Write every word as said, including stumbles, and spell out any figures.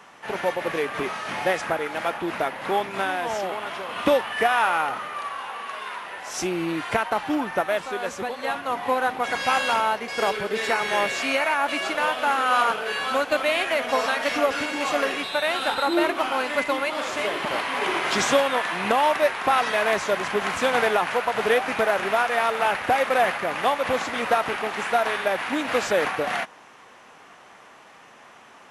Popo Pedretti, Vesparin battuta con no. Simona Giorgi, tocca, si catapulta verso il secondo. Sbagliando ancora qualche palla di troppo, diciamo, si era avvicinata molto bene con anche due punti solo di differenza, però Bergamo in questo momento sempre. Ci sono nove palle adesso a disposizione della Popo Pedretti per arrivare al tie break, nove possibilità per conquistare il quinto set.